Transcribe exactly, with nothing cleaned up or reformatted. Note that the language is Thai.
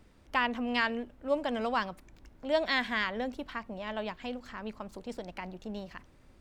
การทำงานร่วมกันระหว่างเรื่องอาหารเรื่องที่พักอย่างเงี้ยเราอยากให้ลูกค้ามีความสุขที่สุดในการอยู่ที่นี่ค่ะ